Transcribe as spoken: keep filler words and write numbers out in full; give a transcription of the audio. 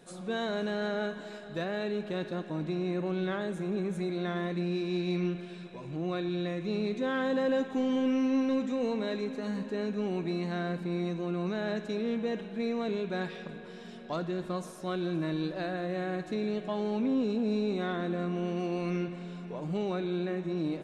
حسبانا ذلك تقدير العزيز العليم وهو الذي جعل لكم النجوم لتهتدوا بها في ظلمات البر والبحر قد فصلنا الآيات لقوم يعلمون وهو الذي